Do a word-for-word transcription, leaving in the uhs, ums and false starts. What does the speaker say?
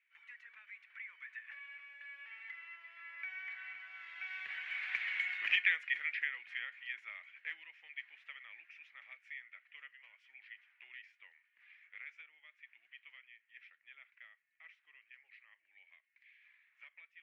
Budete baviť pri obede. V nitrianskych Hrnčierovciach je za eurofondy postavená luxusná hacienda, ktorá by mala slúžiť turistom. Rezervovať si tu ubytovanie je však neľahká, až skoro nemožná úloha. Zaplatili